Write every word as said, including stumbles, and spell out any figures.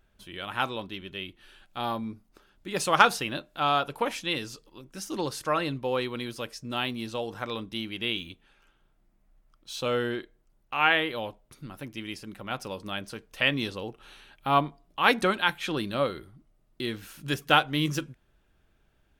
and I had it on D V D. Um, but yeah, so I have seen it. Uh, the question is, like, this little Australian boy, when he was like nine years old, had it on D V D. So I, or I think D V Ds didn't come out till I was nine, so ten years old. Um, I don't actually know if this that means that